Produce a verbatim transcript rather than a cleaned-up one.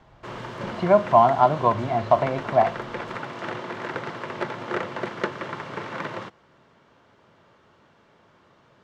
Cereal prawn, aloo gobi, and salted egg crab.